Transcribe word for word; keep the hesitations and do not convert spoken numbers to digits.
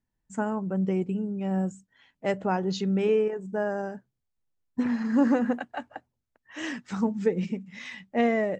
São bandeirinhas, eh, toalhas de mesa. Vamos ver. Eh,